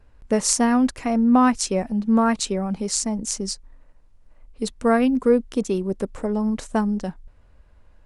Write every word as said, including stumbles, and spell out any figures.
The sound came mightier and mightier on his senses. His brain grew giddy with the prolonged thunder.